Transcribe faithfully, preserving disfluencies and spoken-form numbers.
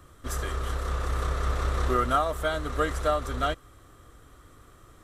Stage. We will now fan the brakes down to ninety.